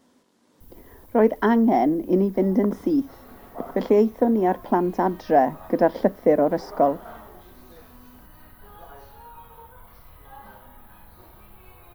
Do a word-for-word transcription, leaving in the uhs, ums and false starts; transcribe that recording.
Roedd angen i ni fynd yn syth, felly aethon ni â'r plant adre gyda'r llythyr o'r ysgol.